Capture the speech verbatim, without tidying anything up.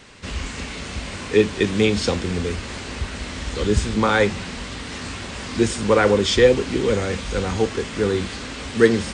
it, it means something to me. So this is my, this is what I want to share with you, and I and I hope it really brings